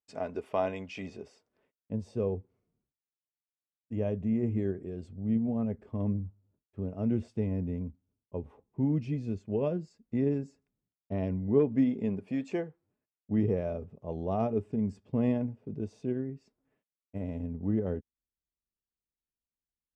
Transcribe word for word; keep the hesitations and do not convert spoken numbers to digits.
on defining Jesus. And so the idea here is we want to come to an understanding of who Jesus was, is, and will be in the future. We have a lot of things planned for this series, and we are